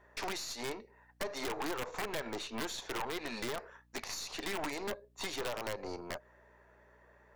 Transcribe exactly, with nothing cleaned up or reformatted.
Twissin ad yawi ɣef unamek n usefru ilelli deg tsekliwin tigraɣlanin.